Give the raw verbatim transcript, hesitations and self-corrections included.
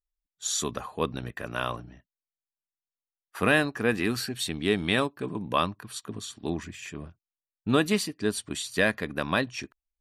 с судоходными каналами. Фрэнк родился в семье мелкого банковского служащего. Но десять лет спустя, когда мальчик